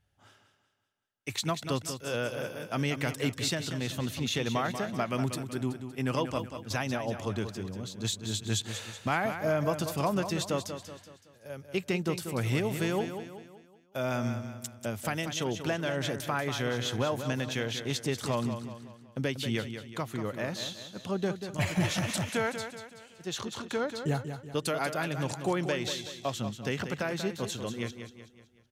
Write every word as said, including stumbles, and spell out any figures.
Ik snap, ik snap dat, dat uh, Amerika het epicentrum is van de financiële markten. Maar we moeten, we doen, in Europa zijn er al producten, jongens. Dus, dus, dus, maar uh, wat het verandert is dat... Uh, ik denk dat voor heel veel... Um, uh, financial planners, advisors, wealth managers... is dit gewoon een beetje je cover your ass product. Want het is goedgekeurd. Het is goedgekeurd. Ja. Dat er uiteindelijk nog Coinbase als een tegenpartij zit. Wat ze dan eerst...